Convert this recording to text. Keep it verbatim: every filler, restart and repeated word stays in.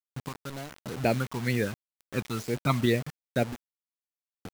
importa nada, dame comida. Entonces también, también